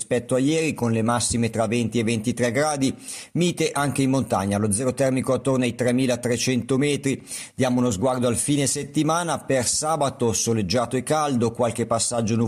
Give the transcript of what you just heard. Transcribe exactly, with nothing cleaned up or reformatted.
rispetto a ieri, con le massime tra venti e ventitré gradi, mite anche in montagna, lo zero termico attorno ai tremilatrecento metri. Diamo uno sguardo al fine settimana. Per sabato soleggiato e caldo, qualche passaggio nuvoloso